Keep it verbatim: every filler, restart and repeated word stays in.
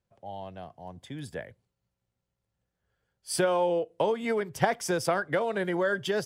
on uh, on Tuesday. So O U and Texas aren't going anywhere, just